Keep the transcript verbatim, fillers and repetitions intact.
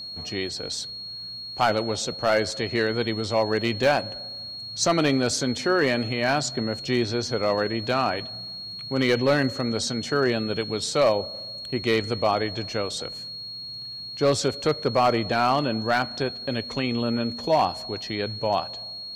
Jesus. Pilate was surprised to hear that he was already dead. Summoning the centurion, he asked him if Jesus had already died. When he had learned from the centurion that it was so, he gave the body to Joseph. Joseph took the body down and wrapped it in a clean linen cloth which he had bought.